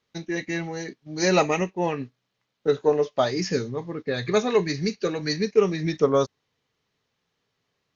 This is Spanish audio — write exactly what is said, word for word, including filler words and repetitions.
tiene que ir muy, muy de la mano con, pues, con los países, ¿no? Porque aquí pasa lo mismito, lo mismito, lo mismito. Los,